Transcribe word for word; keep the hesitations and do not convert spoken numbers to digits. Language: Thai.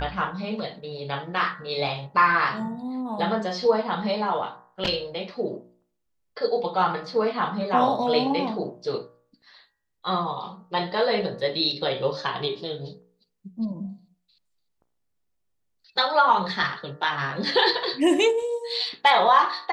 มาทำให้เหมือนมีน้ำหนักมีแรงต้านแล้วมันจะช่วยทำให้เราอ่ะเกร็งได้ถูกคืออุปกรณ์มันช่วยทำให้เราเกร็งได้ถูกจุดอ๋อมันก็เลยเหมือนจะดีกว่าโยคะนิดนึงต้องลองค่ะคุณปางแต่ว่า